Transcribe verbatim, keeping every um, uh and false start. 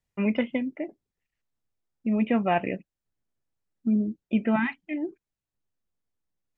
mucha gente y muchos barrios. Mm. ¿Y tú, Ángel?